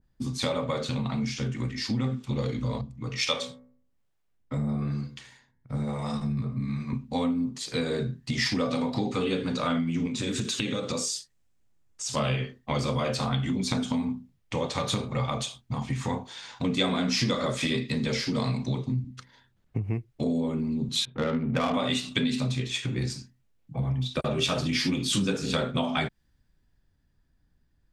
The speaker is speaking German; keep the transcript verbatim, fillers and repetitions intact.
Sozialarbeiterin angestellt über die Schule oder über, über die Stadt. Ähm, ähm, und äh, die Schule hat aber kooperiert mit einem Jugendhilfeträger, das zwei Häuser weiter ein Jugendzentrum dort hatte oder hat nach wie vor. Und die haben ein Schülercafé in der Schule angeboten. Mhm. Und ähm, da war ich, bin ich dann tätig gewesen. Und dadurch hatte die Schule zusätzlich halt noch ein